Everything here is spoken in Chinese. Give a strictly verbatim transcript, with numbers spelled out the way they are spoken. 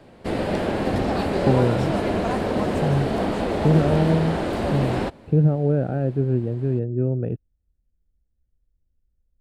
对，平常嗯，平常我也爱就是研究研究美。